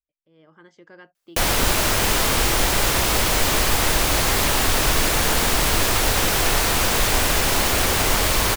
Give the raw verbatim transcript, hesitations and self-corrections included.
えー、お話を伺っていきます。